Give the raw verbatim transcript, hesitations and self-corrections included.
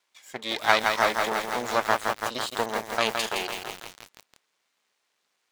für die Einhaltung unserer Verpflichtungen eintreten.